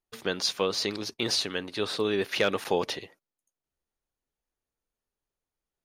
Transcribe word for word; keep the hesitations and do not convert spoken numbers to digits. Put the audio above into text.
movements for a single instrument, usually the pianoforte.